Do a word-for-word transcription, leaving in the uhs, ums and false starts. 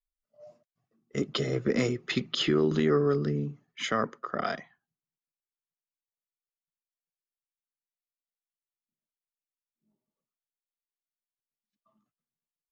It gave a peculiarly sharp cry.